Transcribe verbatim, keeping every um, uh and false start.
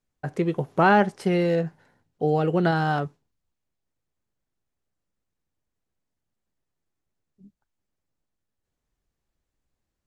típicos parches o alguna...